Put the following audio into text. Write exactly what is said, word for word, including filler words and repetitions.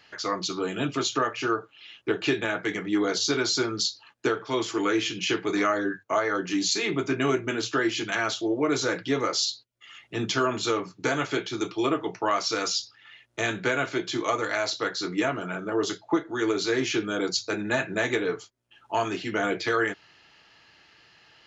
on civilian infrastructure, their kidnapping of U S citizens, their close relationship with the I R G C. But the new administration asked, well, what does that give us in terms of benefit to the political process and benefit to other aspects of Yemen? And there was a quick realization that it's a net negative on the humanitarian